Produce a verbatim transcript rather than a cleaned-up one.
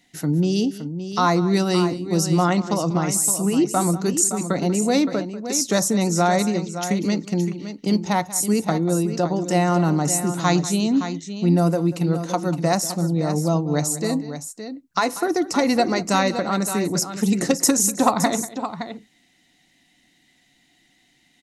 For me, for me, I really, I really was mindful was of my sleep. Of my I'm a good sleep. sleeper a good anyway, sleeper but anyway, the stress and anxiety of treatment can treatment impact sleep. I really sleep. doubled really down on my sleep hygiene. hygiene. We know that we can we recover we can best recover when we are well rested. Well rested. I further tidied up my diet, but honestly, it was pretty good to start.